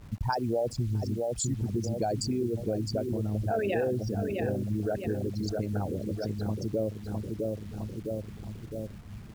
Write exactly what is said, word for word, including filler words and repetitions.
Patty Walters is a super busy guy too with what he's got going on with How It Is, and the new record that just came out a month ago, a month ago, a month ago, a month ago.